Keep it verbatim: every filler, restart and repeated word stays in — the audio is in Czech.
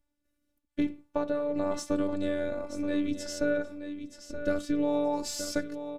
vypadal následovně, nejvíce se, nejvíce se dařilo sektoru